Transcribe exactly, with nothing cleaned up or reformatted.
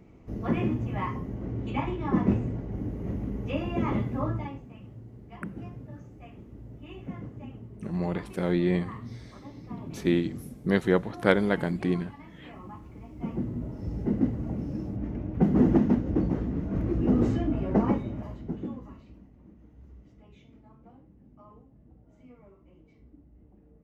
お出口は左側です。 ジェイアール 東西線、学研都市線、京阪線。Amor, está bien. Sí, me fui a apostar en la cantina.